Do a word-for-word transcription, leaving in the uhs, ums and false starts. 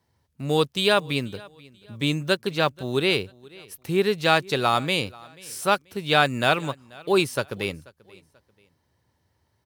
मोतियाबिंद, बिंदक जां पूरे, स्थिर जां चलामे, सख्त जां नरम होई सकदे न।